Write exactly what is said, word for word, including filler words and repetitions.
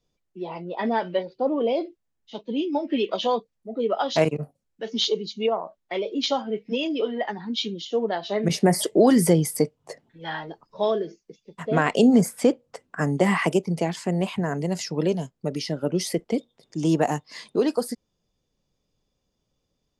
يعني انا بختار ولاد شاطرين، ممكن يبقى شاطر، ممكن يبقى اشطر، ايوه، بس مش مش بيقعد. الاقيه شهر اتنين يقول لي لا انا همشي من الشغل عشان. مش مسؤول زي الست. لا لا خالص الستات. مع ان الست عندها حاجات، انت عارفه ان احنا عندنا في شغلنا ما بيشغلوش ستات ليه بقى؟ يقولك اصل